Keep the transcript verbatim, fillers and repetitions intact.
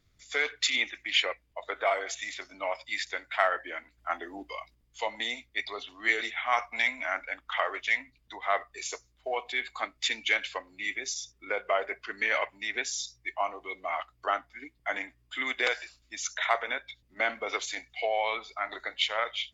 thirteenth bishop of the Diocese of the Northeastern Caribbean and Aruba. For me, it was really heartening and encouraging to have a supportive contingent from Nevis, led by the Premier of Nevis, the Honorable Mark Brantley, and included his cabinet, members of Saint Paul's Anglican Church,